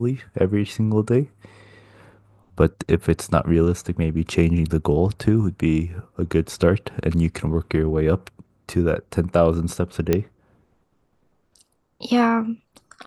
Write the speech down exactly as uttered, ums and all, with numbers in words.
every single day. But if it's not realistic, maybe changing the goal too would be a good start, and you can work your way up to that ten thousand steps a day. Yeah,